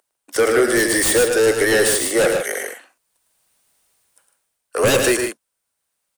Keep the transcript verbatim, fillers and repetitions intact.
Интерлюдия десятая. Грязь яркая. В этой